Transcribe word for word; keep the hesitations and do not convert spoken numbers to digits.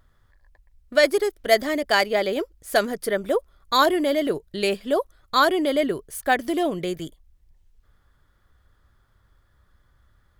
వజరత్ ప్రధాన కార్యాలయం సంవత్సరంలో ఆరు నెలలు లేహ్లో, ఆరు నెలలు స్కర్దులో ఉండేది.